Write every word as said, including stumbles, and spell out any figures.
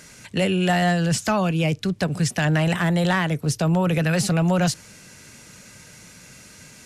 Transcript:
la, la, la storia è tutta questa anelare questo amore che deve essere un amore